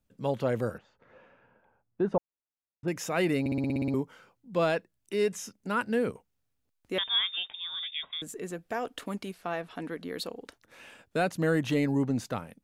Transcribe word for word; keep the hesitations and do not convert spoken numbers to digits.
multiverse. This is exciting, but it's not new. The is, is about twenty-five hundred years old. That's Mary Jane Rubenstein.